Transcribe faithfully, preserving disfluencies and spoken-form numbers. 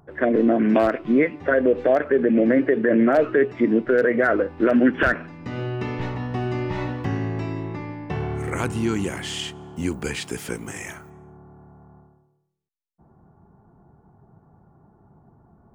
Ca luna martie să aibă parte de momente de înaltă ținută regală. La mulți ani! Radio Iași iubește femeia.